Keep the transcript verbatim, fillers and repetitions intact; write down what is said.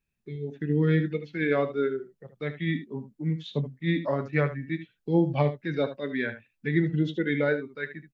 तो फिर वो एकदम से याद करता है कि उन सबकी आधी आधी थी, तो वो भाग के जाता भी है। लेकिन फिर उसको रियलाइज होता है कि